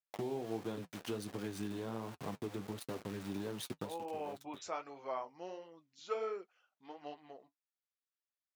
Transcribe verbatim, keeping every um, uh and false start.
ou bien du jazz brésilien, un peu de bossa brésilienne, je sais pas si tu vois. Oh, Bossa Nova, mon Dieu! Mon, mon, mon,